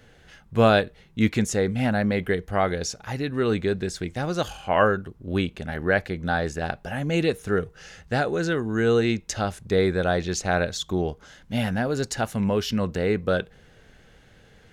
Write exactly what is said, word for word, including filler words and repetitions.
But you can say, man, I made great progress. I did really good this week. That was a hard week, and I recognize that, but I made it through. That was a really tough day that I just had at school. Man, that was a tough emotional day, but